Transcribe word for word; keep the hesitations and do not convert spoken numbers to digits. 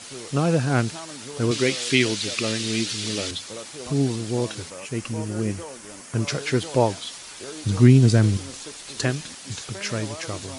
On either hand, there were great fields of glowing reeds and willows, pools of water shaking in the wind, and treacherous bogs, as green as emeralds, to tempt and to betray the traveller.